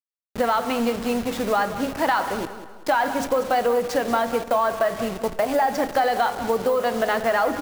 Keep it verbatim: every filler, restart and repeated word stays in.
जवाब में Indian team की शुरुआत भी खराब रही। चार के स्कोर पर रोहित शर्मा के तौर पर टीम को पहला झटका लगा, वो दो रन बनाकर आउट